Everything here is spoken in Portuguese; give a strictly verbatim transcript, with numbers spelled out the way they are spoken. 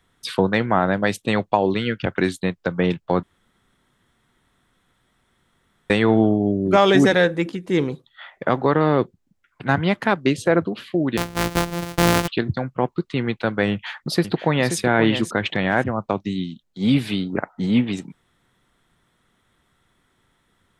se for o Neymar, né? Mas tem o Paulinho, que é presidente também, ele pode. Tem O o Gaules Fúria. era de que time? Agora, na minha cabeça era do Fúria, porque ele tem um próprio time também. Não sei se tu Não sei se conhece tu a Iju conhece. Castanhari, uma tal de Ive, Ives,